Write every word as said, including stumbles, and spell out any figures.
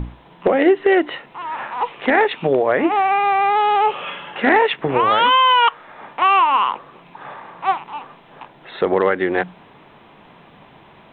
What is it? Cash boy? Cash boy? So what do I do now?